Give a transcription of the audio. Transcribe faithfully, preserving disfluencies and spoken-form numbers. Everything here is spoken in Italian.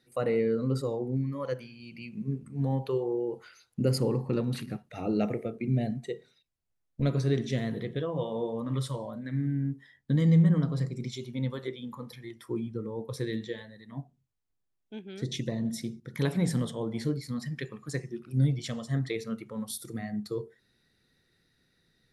Fare, non lo so, un ora di di m moto da solo con la musica a palla probabilmente. Una cosa del genere, però non lo so, nem non è nemmeno una cosa che ti dice ti viene voglia di incontrare il tuo idolo o cose del genere, no? Se Mh-mh. ci pensi, perché alla fine sono soldi, i soldi sono sempre qualcosa che d noi diciamo sempre che sono tipo uno strumento.